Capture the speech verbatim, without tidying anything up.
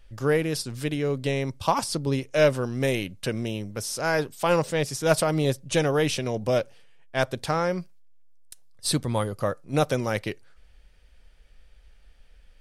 greatest video game possibly ever made to me, besides Final Fantasy. So that's what I mean, it's generational, but at the time, Super Mario Kart, nothing like it.